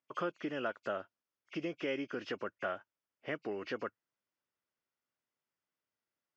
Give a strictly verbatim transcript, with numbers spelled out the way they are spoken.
खत कितें लागता, कितें कॅरी करचें पडटा हें पळोवचें पडटा.